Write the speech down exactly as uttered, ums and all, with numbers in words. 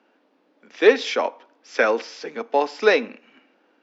This shop sells Singapore sling.